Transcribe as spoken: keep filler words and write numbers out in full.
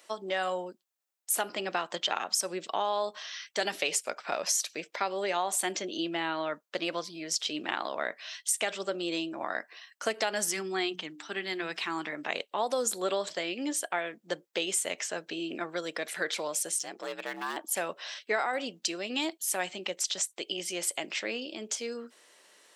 know something about the job. So we've all done a Facebook post. We've probably all sent an email or been able to use Gmail or scheduled a meeting or clicked on a Zoom link and put it into a calendar invite. All those little things are the basics of being a really good virtual assistant, believe it or not. So you're already doing it. So I think it's just the easiest entry into